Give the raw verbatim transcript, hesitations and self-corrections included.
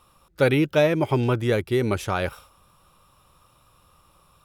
طریقۂ محمدیہ کے مشائخ